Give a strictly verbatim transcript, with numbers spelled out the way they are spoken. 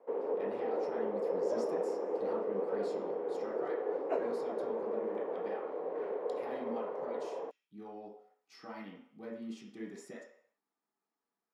how training with resistance can help you increase your stroke rate. We also talk a little bit about how you might approach your training, whether you should do the set